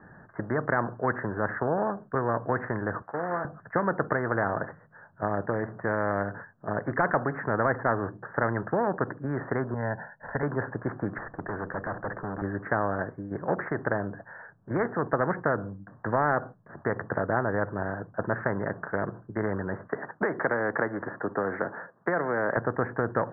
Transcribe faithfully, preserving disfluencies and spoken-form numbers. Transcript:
тебе прям очень зашло, было очень легко. В чем это проявлялось? А, то есть, а, а, и как обычно, давай сразу сравним твой опыт и средне, среднестатистический, ты же как автор книги изучала и общие тренды. Есть вот, потому что два спектра, да, наверное, отношения к беременности, да и к, к родительству тоже. Первое, это то, что это